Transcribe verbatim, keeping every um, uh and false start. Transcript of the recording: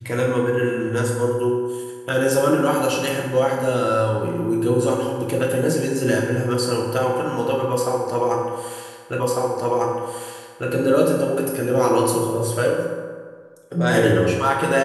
كلام ما بين الناس برضو. يعني زمان الواحد عشان يحب واحدة ويتجوزها عن حب كده كان لازم ينزل يقابلها مثلا وبتاع، وكان الموضوع بيبقى صعب طبعا، بيبقى صعب طبعا. لكن دلوقتي انت ممكن تكلمها على الواتس وخلاص، فاهم؟ مع ان انا مش مع كده.